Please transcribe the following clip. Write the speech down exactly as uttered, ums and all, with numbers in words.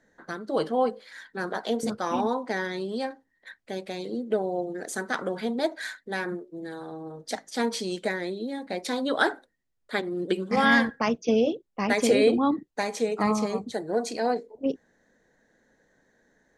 tám tuổi thôi là bọn em sẽ Ừ. có cái cái cái đồ sáng tạo, đồ handmade, làm uh, trang, trang trí cái cái chai nhựa ấy thành bình À, hoa. tái chế, tái Tái chế đúng chế, không? tái chế, Ờ, tái chế chuẩn luôn chị ơi. thú vị.